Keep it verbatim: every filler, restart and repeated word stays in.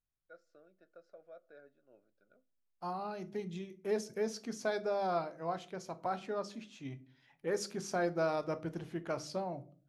ação e tentar salvar a Terra de novo, entendeu? Ah, entendi. Esse, esse que sai da. Eu acho que essa parte eu assisti. Esse que sai da, da petrificação.